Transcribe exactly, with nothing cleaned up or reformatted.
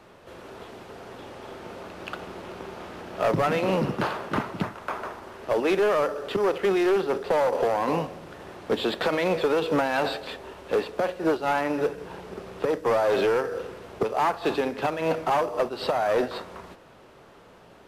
uh, running a liter or two or three liters of chloroform, which is coming through this mask, a specially designed vaporizer with oxygen coming out of the sides.